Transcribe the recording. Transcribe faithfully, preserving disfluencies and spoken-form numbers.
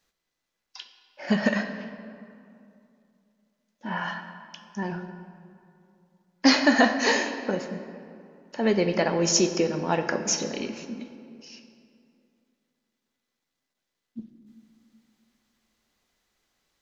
ああ、なるほど。そうですね。食べてみたら美味しいっていうのもあるかもしれないですね。